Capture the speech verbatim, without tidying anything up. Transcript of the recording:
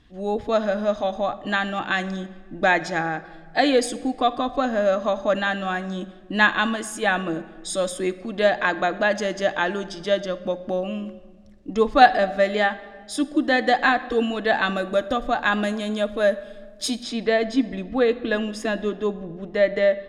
ŋuwo ƒe hehexɔxɔ nanɔ anyi gbadzaa eye sukukɔkɔ ƒe hehexɔxɔ nanɔ anyi na ame sia ame sɔsɔe ku ɖe agbagbadzedze alo dzidzedzekpɔkpɔ ŋu. Ɖoƒe evelia, sukudede ato mo ɖe amegbetɔ ƒe amenyenye ƒe tsitsi ɖe edzi bliboe kple ŋusẽdodo bubu dede